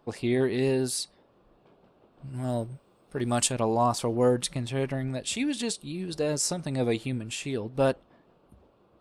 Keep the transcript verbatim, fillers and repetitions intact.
here is, well, pretty much at a loss for words, considering that she was just used as something of a human shield, but